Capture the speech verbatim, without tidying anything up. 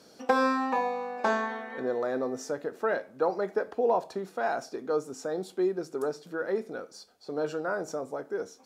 and then land on the second fret. Don't make that pull off too fast. It goes the same speed as the rest of your eighth notes. So measure nine sounds like this.